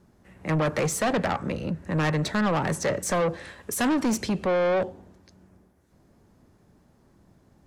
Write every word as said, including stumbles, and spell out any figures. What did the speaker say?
and what they said about me, and I'd internalized it. So some of these people